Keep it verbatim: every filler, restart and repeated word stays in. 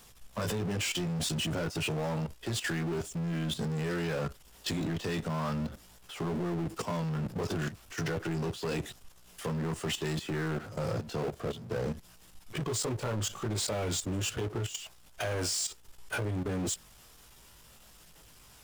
I think it'd be interesting, since you've had such a long history with news in the area, to get your take on sort of where we've come and what the trajectory looks like from your first days here uh, until present day. People sometimes criticize newspapers as having been